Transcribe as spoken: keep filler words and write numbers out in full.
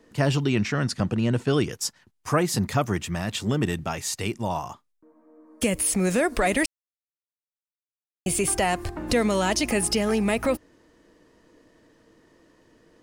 Casualty Insurance Company and Affiliates. Price and coverage match limited by state law. Get smoother, brighter, easy step. Dermalogica's daily micro